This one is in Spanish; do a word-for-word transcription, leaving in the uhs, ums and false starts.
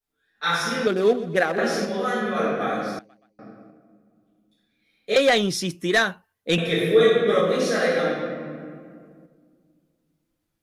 haciéndole un gravísimo daño al país. Ella insistirá en que fue promesa de campaña